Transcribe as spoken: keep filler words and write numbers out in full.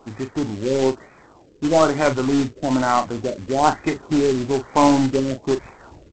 It just didn't work. We already have the leads coming out. They've got gaskets here, these little foam gaskets.